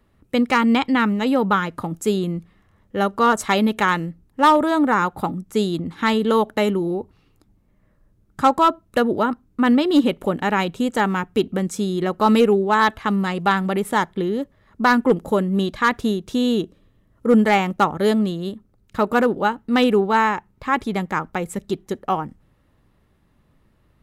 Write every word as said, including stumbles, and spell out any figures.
เป็นการแนะนำนโยบายของจีนแล้วก็ใช้ในการเล่าเรื่องราวของจีนให้โลกได้รู้เขาก็ระบุว่ามันไม่มีเหตุผลอะไรที่จะมาปิดบัญชีแล้วก็ไม่รู้ว่าทำไมบางบริษัทหรือบางกลุ่มคนมีท่าทีที่รุนแรงต่อเรื่องนี้เขาก็ระบุว่าไม่รู้ว่าท่าทีดังกล่าวไปสะกิดจุดอ่อน